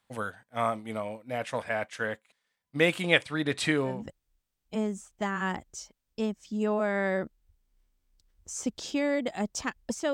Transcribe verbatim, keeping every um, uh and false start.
over. Um, you know, natural hat trick, making it three to two. Is that if you're secured a ta- so